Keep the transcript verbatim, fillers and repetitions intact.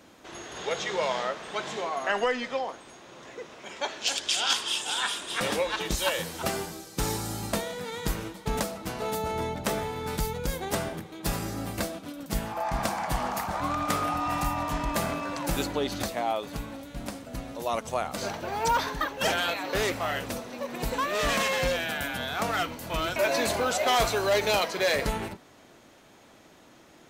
what you are, what you are, and where you going. And what would you say? This place just has a lot of class. Yeah, hey. Yeah, now we're having fun. That's his first concert right now today.